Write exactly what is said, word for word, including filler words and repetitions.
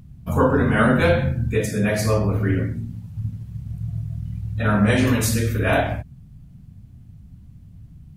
corporate America get to the next level of freedom. And our measurement stick for that